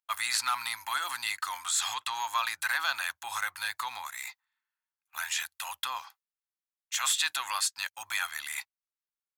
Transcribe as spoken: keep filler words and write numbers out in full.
Významným bojovníkom zhotovovali drevené pohrebné komory. Lenže toto? Čo ste to vlastne objavili?